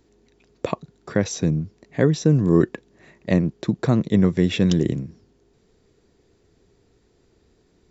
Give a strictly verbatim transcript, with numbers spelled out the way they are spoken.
Park Crescent Harrison Road and Tukang Innovation Lane